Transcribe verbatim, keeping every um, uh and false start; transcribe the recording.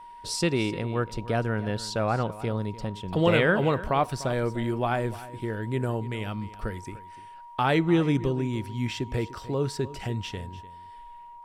city, and we're together in this, so I don't feel any tension. I want to I want to prophesy over you live here. You know me, I'm crazy. I really believe you should pay close attention